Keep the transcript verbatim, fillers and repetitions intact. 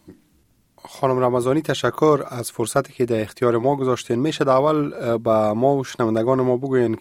خانم رمضانی تشکر از فرصتی که در اختیار ما گذاشتین. میشه اول با ما و شنوندگان ما بگوین